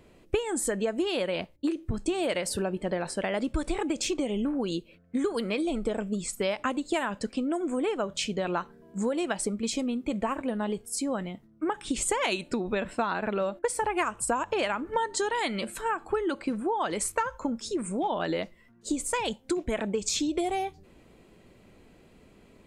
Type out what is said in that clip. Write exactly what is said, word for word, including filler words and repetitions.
pensa di avere il potere sulla vita della sorella, di poter decidere lui. Lui nelle interviste ha dichiarato che non voleva ucciderla, voleva semplicemente darle una lezione. Ma chi sei tu per farlo? Questa ragazza era maggiorenne, fa quello che vuole, sta con chi vuole. Chi sei tu per decidere